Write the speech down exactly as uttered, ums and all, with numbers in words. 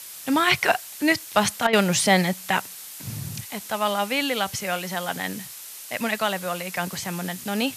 No mä oon ehkä nyt vasta tajunnut sen, että, että tavallaan Villilapsi oli sellainen, mun eka levy oli ikään kuin semmoinen, että no niin,